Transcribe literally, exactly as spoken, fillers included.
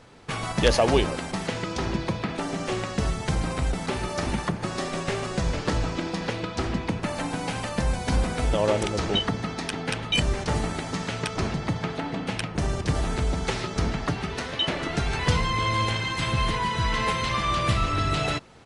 يسويهم. نوراني مفهوم.